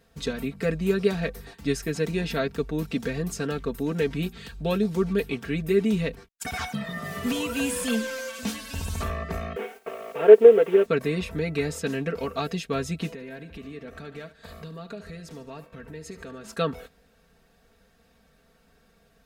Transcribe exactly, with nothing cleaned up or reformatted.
जारी कर दिया गया है, जिसके जरिए शाहिद कपूर की बहन सना कपूर ने भी बॉलीवुड में एंट्री दे दी है। बीबीसी। भारत में मध्य प्रदेश में गैस सिलेंडर और आतिशबाजी की तैयारी के लिए रखा गया धमाका खेज मवाद फटने से कम से कम